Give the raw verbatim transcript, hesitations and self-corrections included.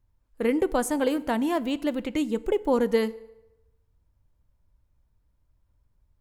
ரெண்டு பசங்களையும் தனியா வீட்ல விட்டுட்டு எப்படி போறது?